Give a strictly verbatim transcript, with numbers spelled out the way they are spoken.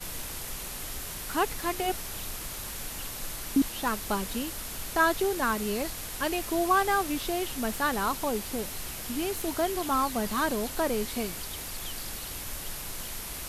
ખટખટે શાકભાજી, તાજું નારિયેળ અને ગોવાના વિશેષ મસાલા હોય છે, જે સુગંધમાં વધારો કરે છે.